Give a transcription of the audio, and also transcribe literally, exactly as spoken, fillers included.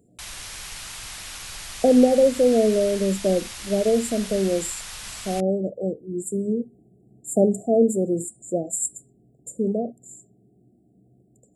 Another thing I learned is that whether something is hard or easy, sometimes it is just too much.